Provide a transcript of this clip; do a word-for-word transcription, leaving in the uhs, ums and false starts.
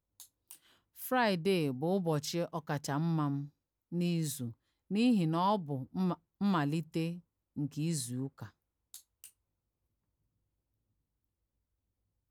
Fraịde bụ ụbọchị ọkacha mma m n'izu n'ihi na ọ bụ mmalite nke izu ụka.